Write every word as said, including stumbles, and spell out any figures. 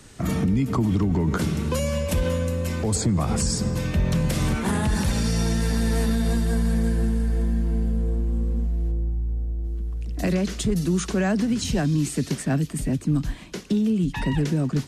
Nikog drugog osim vas. Reče Duško Radović, a mi se tog saveta setimo ili kada Beograd